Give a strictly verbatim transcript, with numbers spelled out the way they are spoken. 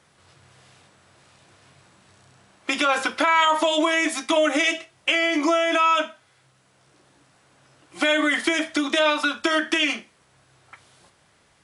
Because the powerful winds are going to hit England on February fifth, two thousand thirteen.